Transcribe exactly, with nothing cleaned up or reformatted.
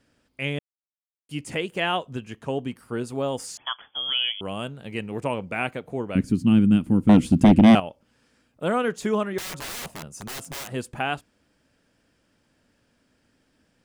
And you take out the Jacoby Criswell run. Again, we're talking backup quarterback, so it's not even that far-fetched to take it out. They're under two hundred yards of offense, and that's not his pass.